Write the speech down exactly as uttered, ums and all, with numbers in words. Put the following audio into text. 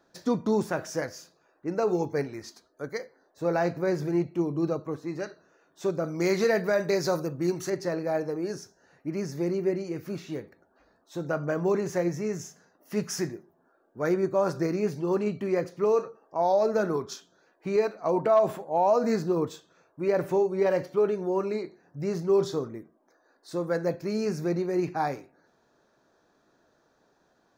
to two success in the open list. Okay, so likewise we need to do the procedure. So the major advantage of the beam search algorithm is it is very very efficient. So the memory size is fixed. Why? Because there is no need to explore all the nodes. Here, out of all these nodes, we are for, we are exploring only these nodes only. So when the tree is very very high,